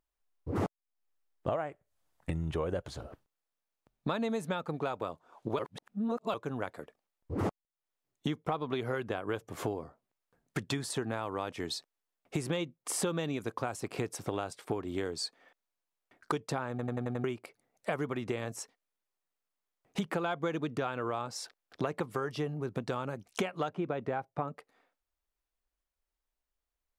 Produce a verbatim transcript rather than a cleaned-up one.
All right, enjoy the episode. My name is Malcolm Gladwell. Broken record. You've probably heard that riff before. Producer Nile Rodgers. He's made so many of the classic hits of the last forty years. Good Time, Freak, Everybody Dance. He collaborated with Diana Ross, Like a Virgin with Madonna, Get Lucky by Daft Punk.